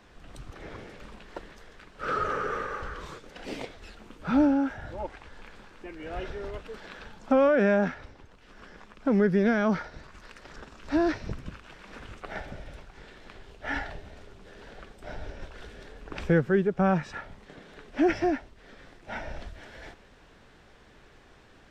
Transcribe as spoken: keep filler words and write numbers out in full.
Oh, didn't realise you were with us. Oh yeah, I'm with you now. Feel free to pass.